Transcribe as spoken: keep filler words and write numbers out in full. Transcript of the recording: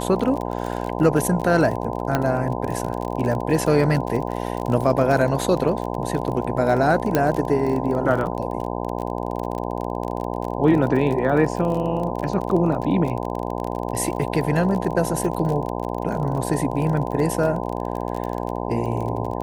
nosotros, lo presenta a la, a la empresa. Y la empresa obviamente nos va a pagar a nosotros, ¿no es cierto? Porque paga la A T y la A T te lleva la claro. A T. Uy, no tenía idea de eso. Eso es como una pyme. Sí, es que finalmente pasa a ser como, claro, no sé si pyme, empresa, eh,